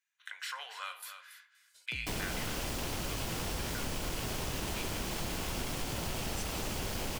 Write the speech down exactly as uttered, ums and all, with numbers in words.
control of being natural.